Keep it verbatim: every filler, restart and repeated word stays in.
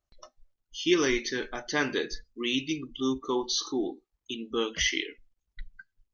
He later attended Reading Blue Coat School in Berkshire.